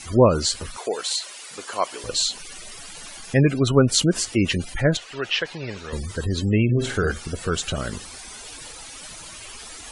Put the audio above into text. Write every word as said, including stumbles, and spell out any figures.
was, of course, the Copulus. And it was when Smith's agent passed through a checking-in room that his name was heard for the first time.